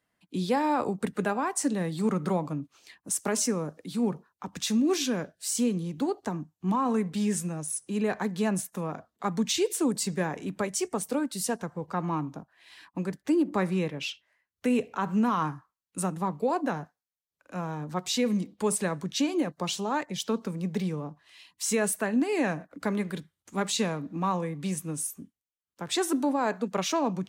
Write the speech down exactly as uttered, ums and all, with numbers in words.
И я у преподавателя Юры Дроган спросила: Юр, а почему же все не идут там малый бизнес или агентство, обучиться у тебя и пойти построить у себя такую команду? Он говорит: ты не поверишь, ты одна за два года э, вообще в, после обучения пошла и что-то внедрила. Все остальные ко мне говорят: вообще малый бизнес вообще забывают, ну, прошел обуч...